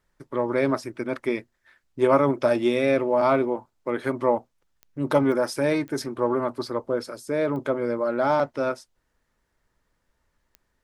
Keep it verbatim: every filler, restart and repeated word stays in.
problemas sin tener que llevar a un taller o algo. Por ejemplo, un cambio de aceite sin problema tú se lo puedes hacer, un cambio de balatas.